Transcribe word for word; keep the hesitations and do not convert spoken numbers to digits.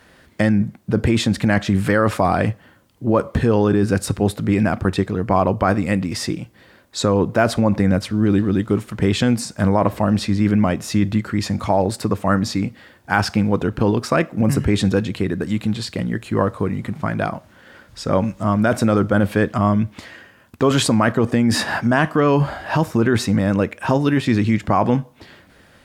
And the patients can actually verify what pill it is that's supposed to be in that particular bottle by the N D C. So that's one thing that's really, really good for patients. And a lot of pharmacies even might see a decrease in calls to the pharmacy asking what their pill looks like once mm-hmm. the patient's educated that you can just scan your Q R code and you can find out. So um, that's another benefit. Um, those are some micro things. Macro, health literacy, man. Like health literacy is a huge problem.